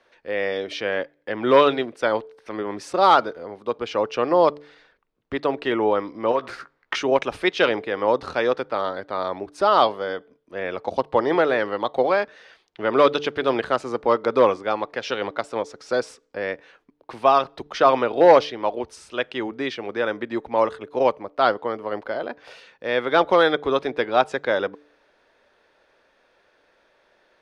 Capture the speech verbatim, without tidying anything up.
שהן לא נמצאות תמיד במשרד, הן עובדות בשעות שונות, פתאום כאילו הן מאוד קשורות לפיצ'רים, כי הן מאוד חיות את המוצר, ולקוחות פונים אליהם ומה קורה, והן לא יודעות שפתאום נכנס איזה פרויקט גדול, אז גם הקשר עם ה-Customer Success כבר תוקשר מראש עם ערוץ Slack ייעודי שמודיע להם בדיוק מה הולך לקרות, מתי וכל מיני דברים כאלה, וגם כל מיני נקודות אינטגרציה כאלה.